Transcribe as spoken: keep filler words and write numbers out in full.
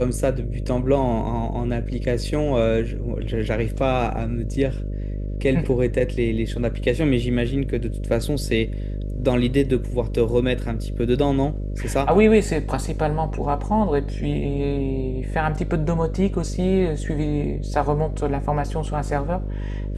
comme ça de but en blanc en, en application, euh, je- j'arrive pas à me dire quels pourraient être les, les champs d'application, mais j'imagine que de toute façon, c'est dans l'idée de pouvoir te remettre un petit peu dedans, non? C'est Ah ça? oui, oui, c'est principalement pour apprendre et puis faire un petit peu de domotique aussi, suivi, ça remonte l'information sur un serveur.